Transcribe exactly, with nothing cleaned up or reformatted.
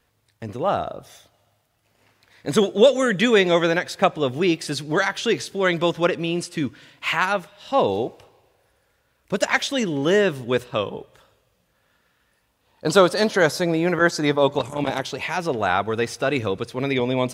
and love. And so what we're doing over the next couple of weeks is we're actually exploring both what it means to have hope, but to actually live with hope. And so it's interesting, the University of Oklahoma actually has a lab where they study hope. It's one of the only ones